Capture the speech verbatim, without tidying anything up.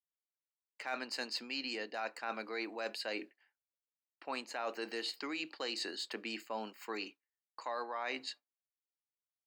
common sense media dot com, a great website, points out that there's three places to be phone free: car rides,